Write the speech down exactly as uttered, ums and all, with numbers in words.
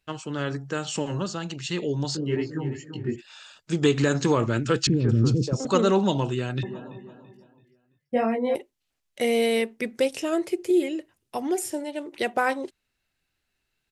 sona erdikten sonra sanki bir şey olması gerekiyormuş gibi bir beklenti var bende açıkçası. Ya bu kadar olmamalı yani. Yani eee, bir beklenti değil ama sanırım ya ben